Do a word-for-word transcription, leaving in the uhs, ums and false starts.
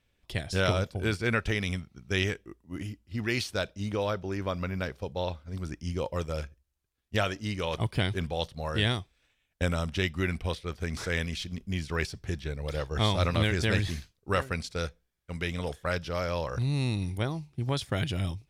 cast. Yeah, it is entertaining. They he, he raced that Eagle, I believe, on Monday Night Football. I think it was the Eagle or the yeah the Eagle. Okay. In Baltimore. Yeah. And um, Jay Gruden posted a thing saying he should needs to race a pigeon or whatever. Oh, so I don't know if he's making reference to him being a little fragile or. Mm, well, he was fragile.